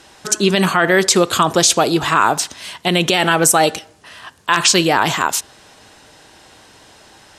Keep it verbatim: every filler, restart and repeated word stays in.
even harder to accomplish what you have. And again, I was like, actually, yeah, I have.